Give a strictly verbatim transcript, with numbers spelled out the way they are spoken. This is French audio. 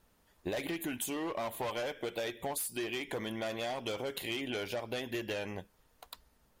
L'agriculture en forêt peut être considérée comme une manière de recréer le jardin d'Éden.